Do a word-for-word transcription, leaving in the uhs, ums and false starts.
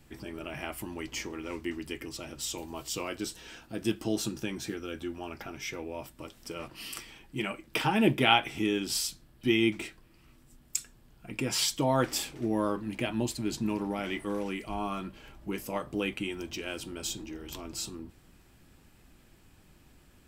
everything that I have from Weight Shorter. That would be ridiculous. I have so much. So I just, I did pull some things here that I do want to kind of show off. But, uh, you know, kind of got his big, I guess, start, or he got most of his notoriety early on with Art Blakey and the Jazz Messengers on some